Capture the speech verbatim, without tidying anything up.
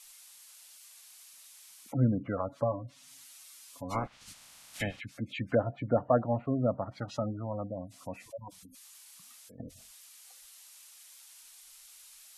Oui, mais tu rates pas. Hein. Franchement, ouais. tu, tu, perds, tu perds pas grand-chose à partir cinq jours là-bas. Hein. Franchement, c'est...